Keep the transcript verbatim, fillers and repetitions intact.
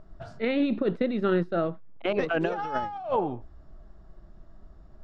And he put titties on himself. And he got a nose ring.